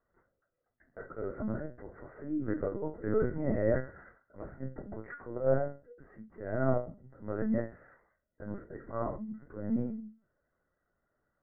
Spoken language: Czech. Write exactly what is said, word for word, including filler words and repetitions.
tak samozřejmě to, co se jí vybavilo priorně, je, jak vlastně pobočkové sítě a samozřejmě ten úspěch má spojený